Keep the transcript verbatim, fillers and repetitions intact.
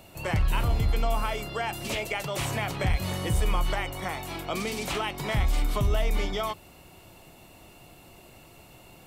I don't even know how he rap, he ain't got no snapback. It's in my backpack, a mini black Mac, filet mignon.